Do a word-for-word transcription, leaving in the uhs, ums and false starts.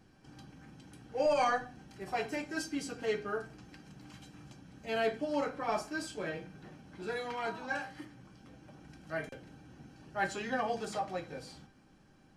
Or if I take this piece of paper and I pull it across this way, does anyone want to do that? All right, good. All right, so you're going to hold this up like this.